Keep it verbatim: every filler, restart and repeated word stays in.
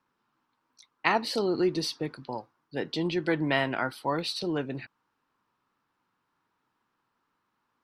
Absolutely despicable that gingerbread men are forced to live in